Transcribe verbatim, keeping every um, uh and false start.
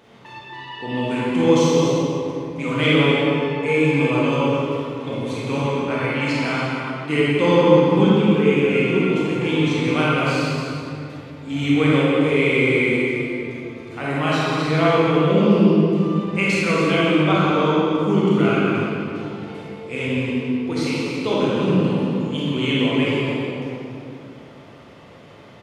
Como virtuoso, pionero e innovador, compositor, arreglista, director múltiple de grupos pequeños y de bandas, y bueno, eh, además considerado como un extraordinario embajador cultural en, pues, en todo el mundo, incluyendo a México.